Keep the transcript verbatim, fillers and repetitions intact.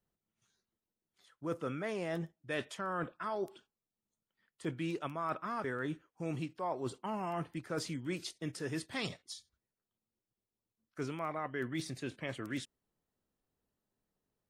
with a man that turned out to be Ahmaud Arbery, whom he thought was armed because he reached into his pants. Because Ahmaud Arbery reached into his pants for research.